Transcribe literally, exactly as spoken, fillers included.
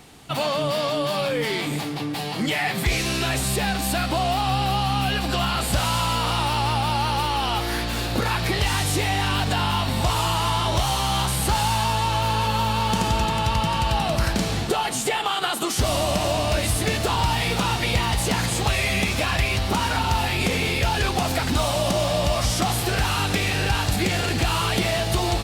Ой, невинно сердце, боль в глазах, проклятие на волосах. Дочь демона с душой святой, в объятиях тьмы горит порой. Ее любовь как нож остра, мир отвергает.